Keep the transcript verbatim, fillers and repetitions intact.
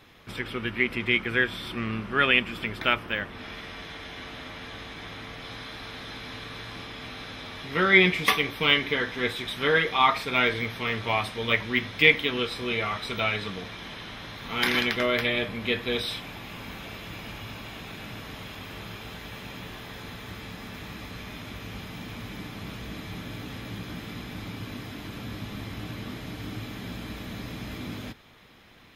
Sticks with the G T T because there's some really interesting stuff there. Very interesting flame characteristics, very oxidizing flame possible, like ridiculously oxidizable. I'm going to go ahead and get this